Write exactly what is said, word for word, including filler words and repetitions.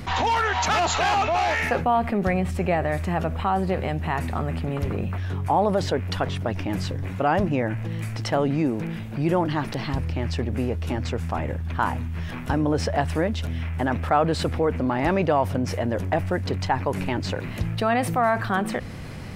Corner touchdown! Football can bring us together to have a positive impact on the community. All of us are touched by cancer, but I'm here to tell you, you don't have to have cancer to be a cancer fighter. Hi, I'm Melissa Etheridge, and I'm proud to support the Miami Dolphins and their effort to tackle cancer. Join us for our concert.